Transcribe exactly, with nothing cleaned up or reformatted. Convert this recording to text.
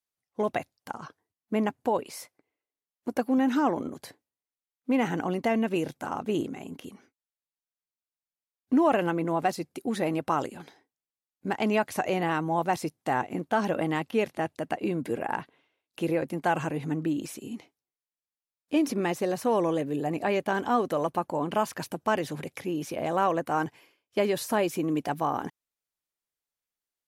lopettaa, mennä pois. Mutta kun en halunnut, minähän olin täynnä virtaa viimeinkin. Nuorena minua väsytti usein ja paljon. Mä en jaksa enää, mua väsyttää, en tahdo enää kiertää tätä ympyrää, kirjoitin tarharyhmän biisiin. Ensimmäisellä soololevylläni ajetaan autolla pakoon raskasta parisuhdekriisiä ja lauletaan, ja jos saisin mitä vaan.